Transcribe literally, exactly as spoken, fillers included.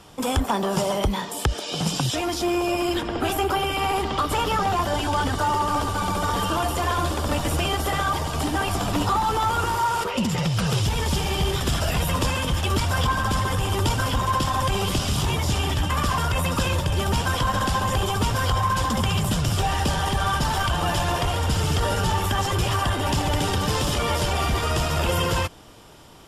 and thundering. Dream machine, racing queen, I'll take you wherever you wanna go. Slow us down, break the speed of sound. Tonight we all know the road. Dream machine, racing queen, you make my heart beat, you make my heart beat. Dream machine, racing queen, you make my heart beat, you make my heart beat. Driving on the highway, the lights flashing behind me. Dream machine, racing queen.